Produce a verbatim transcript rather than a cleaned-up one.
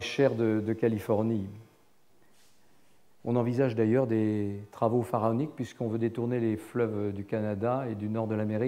chaire de, de Californie. On envisage d'ailleurs des travaux pharaoniques puisqu'on veut détourner les fleuves du Canada et du nord de l'Amérique